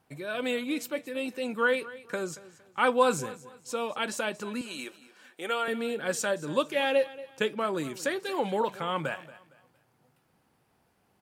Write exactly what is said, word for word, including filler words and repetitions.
I mean, are you expecting anything great? Because I wasn't. So I decided to leave. You know what I mean? I decided to look at it, take my leave. Same thing with Mortal Kombat.